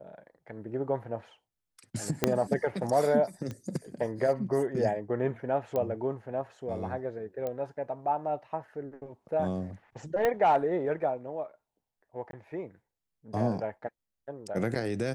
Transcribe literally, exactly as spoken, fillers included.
كان بيجيب جون في نفسه يعني. في انا فاكر في مره كان جاب جو يعني جونين في نفسه ولا جون في نفسه ولا حاجه زي كده، والناس كانت عماله تحفل وبتاع اه بس ده يرجع لايه؟ يرجع ان هو هو كان فين؟ ده اه ده كان ده رجع يدافع